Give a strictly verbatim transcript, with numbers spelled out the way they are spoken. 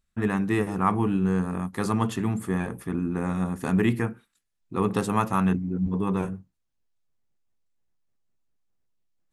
للأندية هيلعبوا ال- كذا ماتش اليوم في في ال- في أمريكا، لو أنت سمعت عن الموضوع ده.